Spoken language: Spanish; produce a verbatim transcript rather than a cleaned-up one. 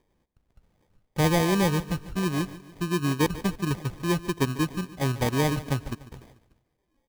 Cada una de estas tribus sigue diversas filosofías que conducen a invariables conflictos.